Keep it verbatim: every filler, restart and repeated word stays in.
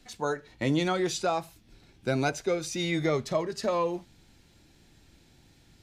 expert and you know your stuff, then let's go see you go toe to toe